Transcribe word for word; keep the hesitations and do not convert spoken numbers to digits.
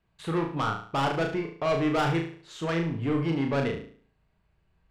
श्लोकमा पार्वती अविवाहित स्वयं योगिनी बने।